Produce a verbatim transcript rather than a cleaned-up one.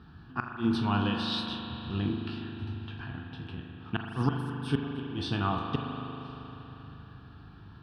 add into my list link to parent ticket. Now, for reference, we're saying our